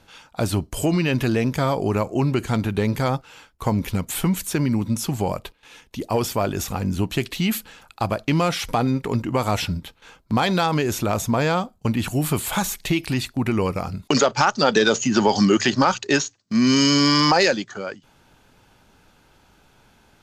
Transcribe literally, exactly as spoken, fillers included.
Also prominente Lenker oder unbekannte Denker kommen knapp fünfzehn Minuten zu Wort. Die Auswahl ist rein subjektiv, aber immer spannend und überraschend. Mein Name ist Lars Meyer und ich rufe fast täglich gute Leute an. Unser Partner, der das diese Woche möglich macht, ist Meyer Likör.